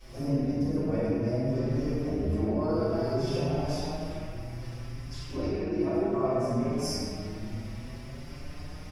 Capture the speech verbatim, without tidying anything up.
And into the wedding band with me, your last shot. Later, the other bride's mates